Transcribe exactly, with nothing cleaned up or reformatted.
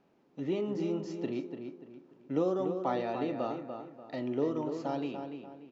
Rinzin Street, Lorong Paya Lebar, and Lorong Salleh.